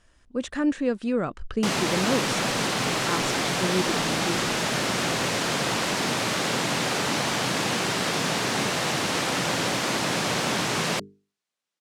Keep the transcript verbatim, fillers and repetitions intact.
Which country of Europe pleased you the most? Asked the Rubicon Cube.